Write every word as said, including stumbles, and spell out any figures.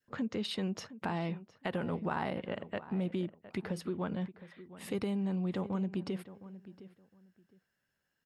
conditioned by, I don't know why, uh, maybe because we want to fit in and we don't want to be different.